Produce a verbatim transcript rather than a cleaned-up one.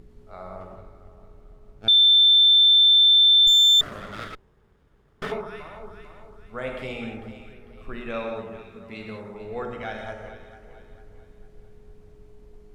Ranking Credo would be to reward the guy that had